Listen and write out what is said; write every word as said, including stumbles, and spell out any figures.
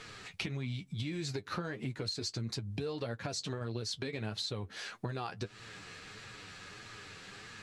Can we use the current ecosystem to build our customer list big enough so we're not